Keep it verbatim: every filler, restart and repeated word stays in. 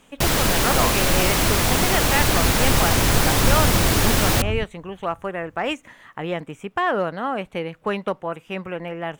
Esto es horroroso, que eh, se debe hacer con tiempo de anticipación, muchos medios, incluso afuera del país, había anticipado, ¿no? Este descuento, por ejemplo, en el